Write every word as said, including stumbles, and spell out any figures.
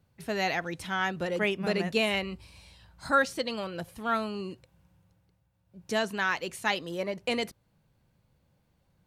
for that every time. But Great but again, her sitting on the throne does not excite me, and it and it's